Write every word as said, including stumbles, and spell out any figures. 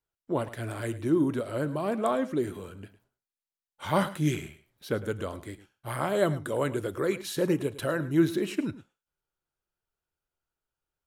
What can I do to earn my livelihood?" "Hark ye," said the donkey, "I am going to the great city to turn musician."